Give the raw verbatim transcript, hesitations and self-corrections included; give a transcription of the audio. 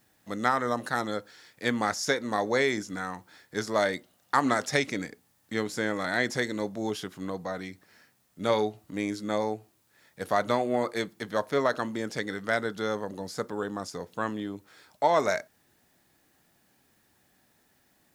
But now that I'm kind of in my set in my ways now, it's like I'm not taking it. You know what I'm saying? Like I ain't taking no bullshit from nobody. No means no. If I don't want, if, if I feel like I'm being taken advantage of, I'm going to separate myself from you. All that.